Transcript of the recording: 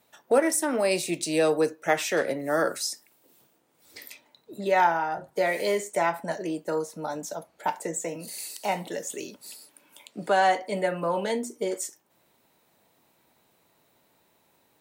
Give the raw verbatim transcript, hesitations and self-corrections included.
What are some ways you deal with pressure and nerves? Yeah, there is definitely those months of practicing endlessly. But in the moment, it's